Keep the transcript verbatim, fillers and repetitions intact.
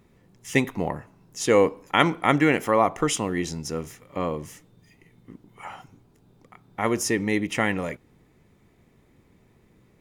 think more. So I'm I'm doing it for a lot of personal reasons of of I would say maybe trying to like